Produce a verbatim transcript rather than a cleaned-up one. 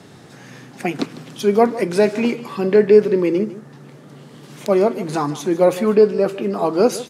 Fine. So you got exactly one hundred days remaining for your exam. So you got a few days left in August.